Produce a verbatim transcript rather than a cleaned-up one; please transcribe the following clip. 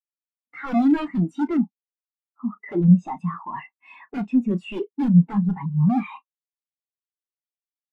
卡尼诺很激动，哦，可怜的小家伙儿，我这就去为你倒一碗牛奶。